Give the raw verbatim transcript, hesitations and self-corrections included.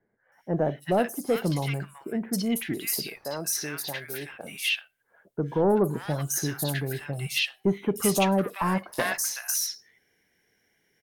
And I'd and love I'd to take love a to moment take a to moment to introduce you to introduce the you to the SoundsTrue SoundsTrue Foundation. Foundation. The goal of The the goal of the SoundsTrue SoundsTrue Foundation Foundation is to is to provide provide access access